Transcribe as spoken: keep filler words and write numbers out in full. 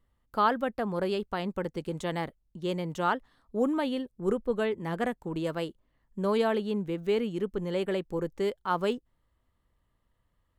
கால்வட்ட முறையைப் பயன்படுத்துகின்றனர், ஏனென்றால் உண்மையில் உறுப்புகள் நகரக்கூடியவை, நோயாளியின் வெவ்வேறு இருப்பு நிலைகளைப் பொறுத்து அவை.